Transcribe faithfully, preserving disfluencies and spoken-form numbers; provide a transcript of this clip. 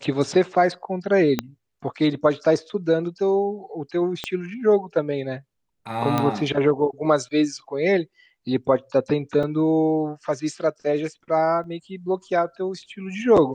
que você faz contra ele. Porque ele pode estar estudando o teu, o teu estilo de jogo também, né? Ah. Como você já jogou algumas vezes com ele, ele pode estar tentando fazer estratégias para meio que bloquear o teu estilo de jogo.